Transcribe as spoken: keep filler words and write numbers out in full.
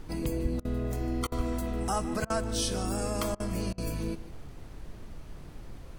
abbracciami,